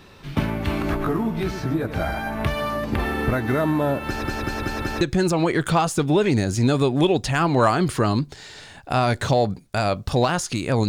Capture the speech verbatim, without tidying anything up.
В круге света. Программа. Depends on what your cost of living is. You know, the little town where I'm from, uh, called uh, Pulaski, Illinois.